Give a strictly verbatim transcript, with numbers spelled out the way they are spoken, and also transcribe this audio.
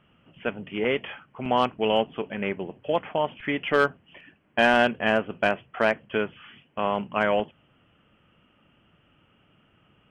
seventy-eight command will also enable the port fast feature. And as a best practice, um, I also